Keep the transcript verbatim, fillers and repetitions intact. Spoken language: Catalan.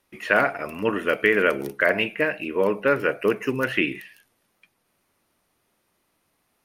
Amb murs de pedra volcànica i voltes de totxo massís.